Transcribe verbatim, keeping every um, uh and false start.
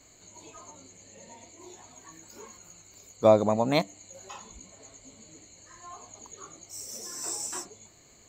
Rồi các bạn bấm nét.